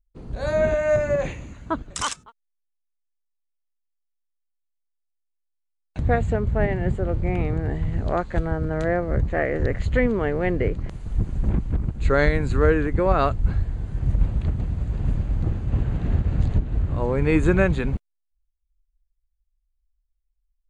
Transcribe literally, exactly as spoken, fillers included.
Preston playing his little game, walking on the railroad track. It's extremely windy. Train's ready to go out. All we need is an engine.